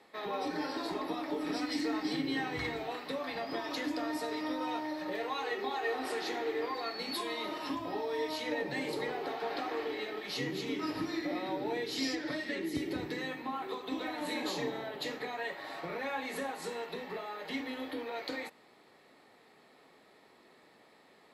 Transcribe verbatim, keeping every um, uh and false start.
Slovacul granița liniei, domină pe acesta în săritură, eroare mare însă și a lui Roland Nițui, o ieșire neinspirată a portarului lui Șef și uh, o ieșire pedepsită de Marco Duganzic, cel care realizează dubla din minutul trei.